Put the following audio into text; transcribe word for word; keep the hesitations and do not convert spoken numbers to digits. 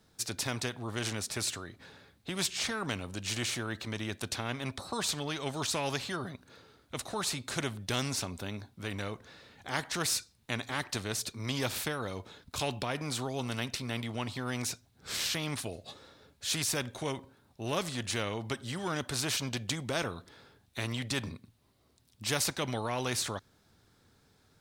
attempt at revisionist history. He was chairman of the Judiciary Committee at the time and personally oversaw the hearing. Of course, he could have done something, they note. Actress and activist Mia Farrow called Biden's role in the nineteen ninety-one hearings shameful. She said, quote, "Love you, Joe, but you were in a position to do better, and you didn't." Jessica Morales